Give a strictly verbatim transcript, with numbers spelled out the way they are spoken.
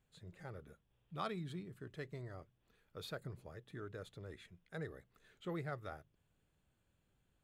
in Canada. Not easy if you're taking a, a second flight to your destination. Anyway, so we have that.